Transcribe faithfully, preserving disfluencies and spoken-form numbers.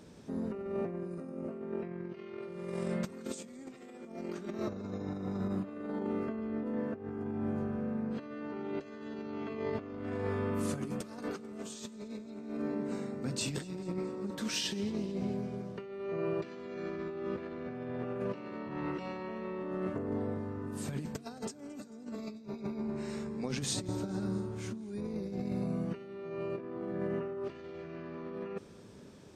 Fallait pas t'en donner, moi je sais pas jouer.